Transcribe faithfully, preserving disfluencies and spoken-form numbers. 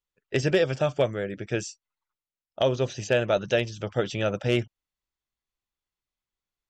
it's a bit of a tough one, really, because I was obviously saying about the dangers of approaching other people.